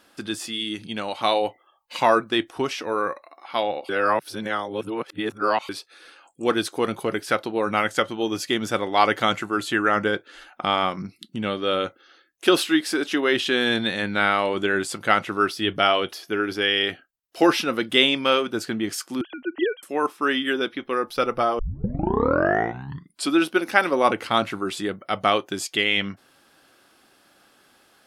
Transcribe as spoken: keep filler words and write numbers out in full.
to see, you know, how hard they push or how they're often what is quote unquote acceptable or not acceptable. This game has had a lot of controversy around it. Um, you know, the kill streak situation, and now there's some controversy about there's a portion of a game mode that's going to be exclusive to P S four for a year that people are upset about. So there's been kind of a lot of controversy ab- about this game.